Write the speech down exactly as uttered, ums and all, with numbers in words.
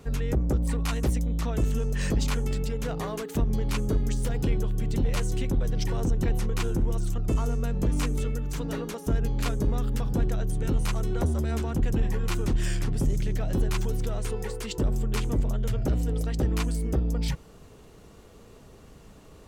Dein Leben wird zum einzigen Coinflip. Ich könnte dir eine Arbeit vermitteln, mit Recycling, noch B T B S, Kick bei den Sparsamkeitsmitteln. Du hast von allem ein bisschen, zumindest von allem, was einen krank macht. Mach weiter, als wäre es anders, aber erwart keine Hilfe. Du bist ekliger als ein Furzglas und musst dich davon nicht mal vor anderen öffnen. Es reicht deine Husten und man